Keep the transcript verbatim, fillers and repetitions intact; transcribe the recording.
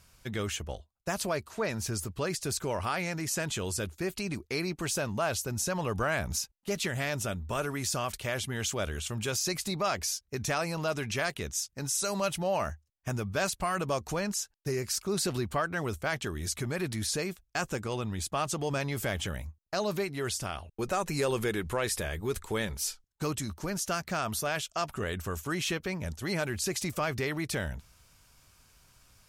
negotiable. That's why Quince is the place to score high-end essentials at fifty to eighty percent less than similar brands. Get your hands on buttery soft cashmere sweaters from just sixty bucks, Italian leather jackets, and so much more. And the best part about Quince, they exclusively partner with factories committed to safe, ethical, and responsible manufacturing. Elevate your style without the elevated price tag with Quince. Go to quince.com slash upgrade for free shipping and three sixty-five day return.